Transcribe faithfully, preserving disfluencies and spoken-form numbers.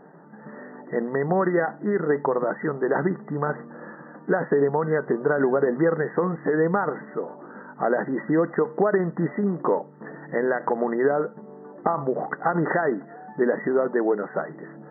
En memoria y recordación de las víctimas, la ceremonia tendrá lugar el viernes once de marzo a las dieciocho cuarenta y cinco en la comunidad Amijay de la ciudad de Buenos Aires.